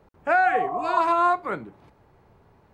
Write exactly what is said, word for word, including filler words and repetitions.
Hey, what happened?